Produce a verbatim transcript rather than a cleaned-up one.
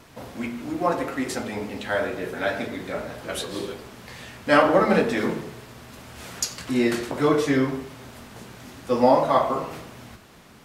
We, we wanted to create something entirely different. I think we've done that. Absolutely. Now, what I'm going to do is go to the long copper